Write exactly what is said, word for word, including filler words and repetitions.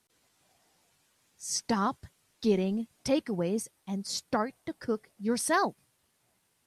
Stop getting takeaways and start to cook yourself.